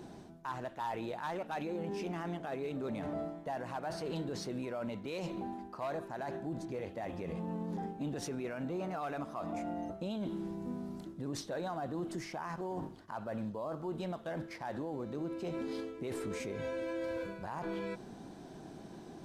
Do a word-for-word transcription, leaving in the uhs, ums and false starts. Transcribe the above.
اهل قریه. اهل قریه یعنی چین؟ همین قریه این دنیا. در هوس این دو سه ویران ده کار فلک بود گره در گره. این دو سه ویران ده یعنی عالم خاک. این روستایی آمده بود تو شهر رو اولین بار بود، یه مقدارم کدو آورده بود که بفروشه. بعد